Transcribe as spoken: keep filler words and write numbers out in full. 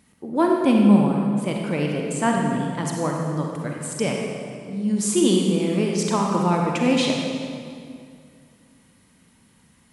"One thing more," said Craven suddenly as Wharton looked for his stick. "You see, there is talk of arbitration."